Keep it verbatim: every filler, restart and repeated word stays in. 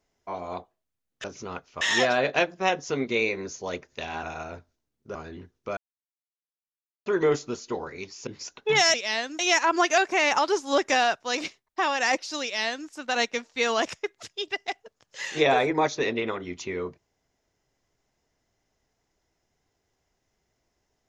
Aw, that's not fun. Yeah, I, I've had some games like that uh, done, but through most of the story since yeah, the end. Yeah, I'm like, okay, I'll just look up like how it actually ends so that I can feel like I beat it. Yeah, you can watch the ending on YouTube.